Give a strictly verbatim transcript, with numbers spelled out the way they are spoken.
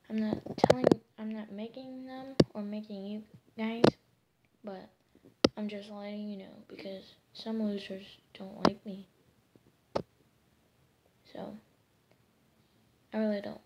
I'm not telling, I'm not making them or making you guys, but I'm just letting you know because some losers don't like me. So, I really don't